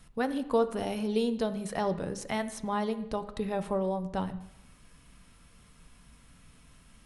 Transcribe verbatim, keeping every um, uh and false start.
When he got there, he leaned on his elbows and, smiling, talked to her for a long time.